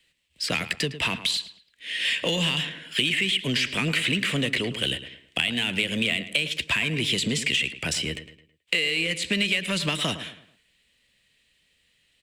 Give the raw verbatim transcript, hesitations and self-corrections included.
sagte Paps. Oha, rief ich und sprang flink von der Klobrille. Beinahe wäre mir ein echt peinliches Missgeschick passiert. Äh, jetzt bin ich etwas wacher.